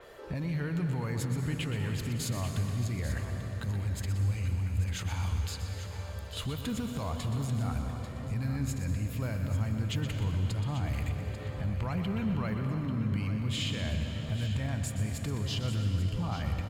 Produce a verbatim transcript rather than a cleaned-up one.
And he heard the voice of the betrayer speak soft in his ear. Go and steal away one of their shrouds. Swift as a thought it was done. In an instant he fled behind the church portal to hide. And brighter and brighter the moonbeam was shed, and the dance they still shudderingly plied.